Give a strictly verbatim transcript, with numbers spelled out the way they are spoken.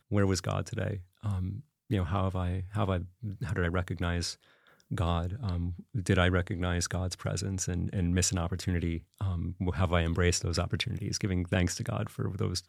where was God today? Um, you know, how have I, how have I, how did I recognize God? Um, did I recognize God's presence and, and miss an opportunity? Um, have I embraced those opportunities, giving thanks to God for those